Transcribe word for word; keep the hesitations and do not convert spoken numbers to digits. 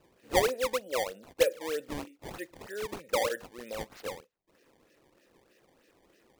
They were the ones that were the security guards remote control.